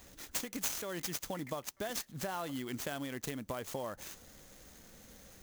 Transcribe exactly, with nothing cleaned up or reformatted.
Tickets start at just twenty bucks. Best value in family entertainment by far.